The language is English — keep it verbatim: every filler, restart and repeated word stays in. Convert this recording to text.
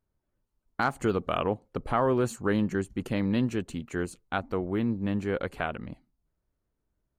After the battle, the Powerless Rangers became ninja teachers at the Wind Ninja Academy.